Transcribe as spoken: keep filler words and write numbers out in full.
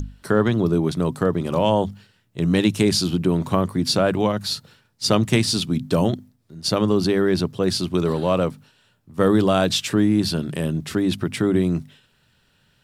curbing, where there was no curbing at all. In many cases, we're doing concrete sidewalks. Some cases we don't. And some of those areas are places where there are a lot of very large trees and, and trees protruding